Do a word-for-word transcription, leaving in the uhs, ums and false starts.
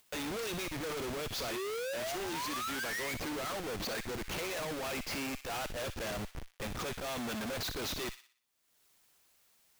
You really need to go to the website. It's real easy to do by going through our website. Go to K L Y T dot F M and click on the New Mexico State